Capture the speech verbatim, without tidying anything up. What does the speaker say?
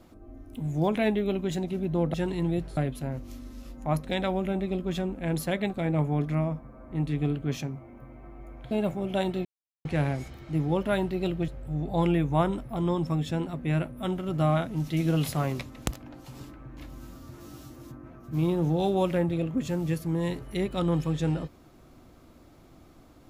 Volt identical equation की भी दो टाइप्स इन विच टाइप्स हैं, first kind of volt identical equation and second kind of Volterra integral equation. Kind of Volterra integral क्या है? The Volterra integral equation only one unknown function appear under the integral sign. Mean वो Volterra integral equation जिसमें एक unknown function